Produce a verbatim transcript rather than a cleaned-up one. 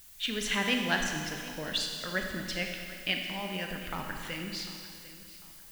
She was having lessons, of course, arithmetic and all the other proper things.